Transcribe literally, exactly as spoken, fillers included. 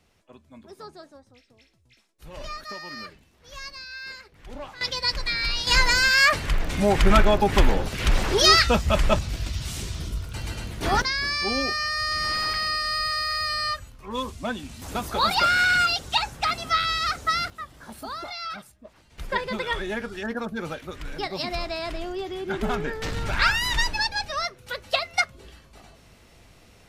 あれなんとか。そうそうそうそうそう。さあ、くたばるね。嫌だー。ほら。あげたくない。やだー。もう背中は取ったぞ。いや。ほら。お。うん、何？出すか出すか。おやー、一回スカニバー。かすった。使い方が。やり方やり方教えてください。やだやだやだやだよやだやだ。なんで？ああ、待って待って待って、ぶっちゃんだ。